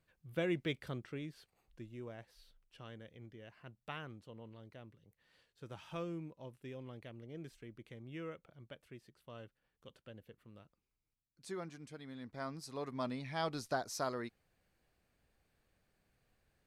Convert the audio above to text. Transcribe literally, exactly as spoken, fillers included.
very big countries, the U S, China, India, had bans on online gambling. So the home of the online gambling industry became Europe, and Bet three sixty-five got to benefit from that. two hundred twenty million pounds, a lot of money. How does that salary